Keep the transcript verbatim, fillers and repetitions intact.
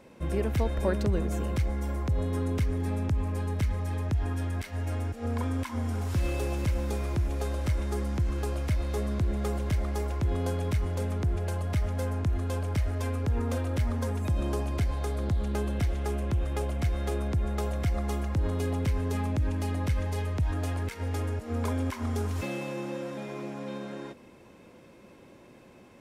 Beautiful Portaluzzi.